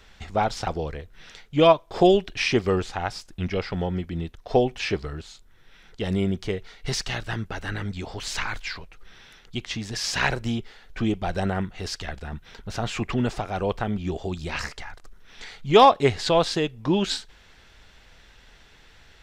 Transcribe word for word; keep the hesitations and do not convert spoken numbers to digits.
ور سواره. یا cold shivers هست، اینجا شما میبینید cold shivers یعنی اینی که حس کردم بدنم یهو سرد شد، یک چیز سردی توی بدنم حس کردم، مثلا ستون فقراتم یهو یخ کرد. یا احساس گوس